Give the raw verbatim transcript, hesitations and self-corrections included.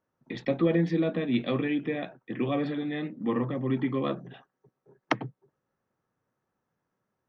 Estatuaren zelatari aurre egitea errugabe zarenean borroka politiko bat da.